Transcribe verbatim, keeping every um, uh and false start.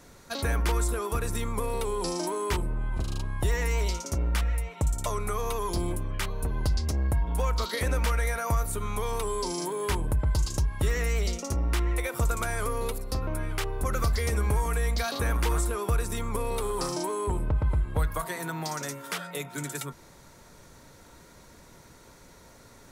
Tempo schreeuwen, wat is die move? Yeah, oh no. Word wakker in the morning and I want some more. Yeah, ik heb God in mijn hoofd. Word wakker in the morning, got tempo schreeuwen, wat is die move? Word wakker in the morning, ik doe niet eens mijn